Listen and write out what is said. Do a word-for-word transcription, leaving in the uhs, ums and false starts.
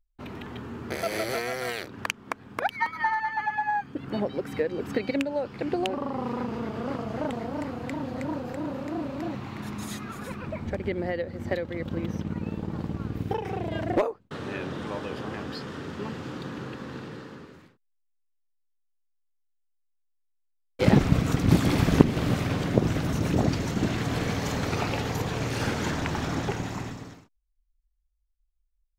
Oh, it looks good, it looks good. Get him to look, get him to look. Try to get him head, his head over here, please. Whoa! Yeah, look at all those ramps. Yeah.